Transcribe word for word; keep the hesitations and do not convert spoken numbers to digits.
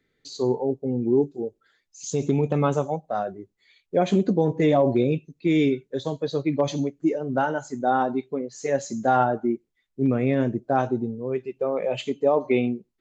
ou com um grupo, se sente muito mais à vontade. Eu acho muito bom ter alguém, porque eu sou uma pessoa que gosta muito de andar na cidade, conhecer a cidade, de manhã, de tarde, de noite. Então, eu acho que ter alguém